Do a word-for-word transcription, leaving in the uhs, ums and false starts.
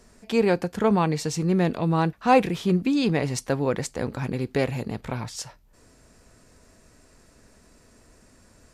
Kirjoitat romaanissasi nimenomaan Heydrichin viimeisestä vuodesta, jonka hän eli perheineen Prahassa.